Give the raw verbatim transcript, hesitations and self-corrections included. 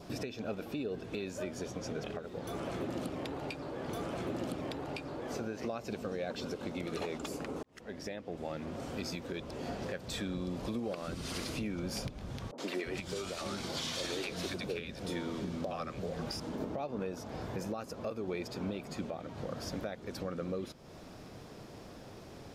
manifestation of the field is the existence of this particle. So there's lots of different reactions that could give you the Higgs. For example one is you could have two gluons that fuse. You have a Higgs boson, and the Higgs would decay to two bottom quarks. The problem is, there's lots of other ways to make two bottom quarks. In fact, it's one of the most